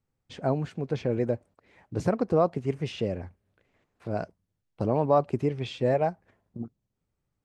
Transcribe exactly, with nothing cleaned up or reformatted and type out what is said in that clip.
مش او مش متشردة، بس انا كنت بقعد كتير في الشارع. فطالما بقعد كتير في الشارع،